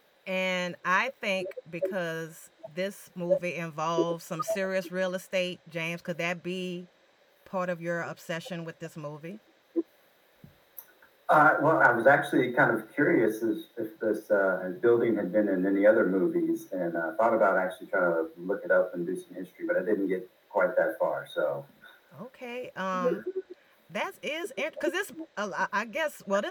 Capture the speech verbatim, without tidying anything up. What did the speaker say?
And I think because this movie involves some serious real estate, James, could that be part of your obsession with this movie? Uh, well, I was actually kind of curious as, if this uh, building had been in any other movies, and I uh, thought about actually trying to look it up and do some history, but I didn't get quite that far. So, okay, um, that is because this, uh, I guess, well,